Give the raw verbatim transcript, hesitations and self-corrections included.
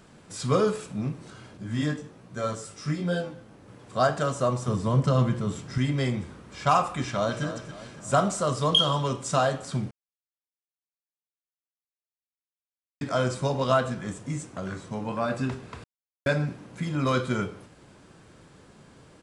zwölften wird das Streamen, Freitag, Samstag, Sonntag wird das Streaming scharf geschaltet. Samstag, Sonntag haben wir Zeit zum alles vorbereitet, es ist alles vorbereitet. Wenn viele Leute